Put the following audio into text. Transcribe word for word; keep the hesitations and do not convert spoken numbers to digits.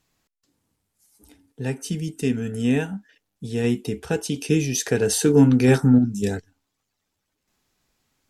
L'activité meunière y a été pratiquée jusqu'à la Seconde Guerre mondiale.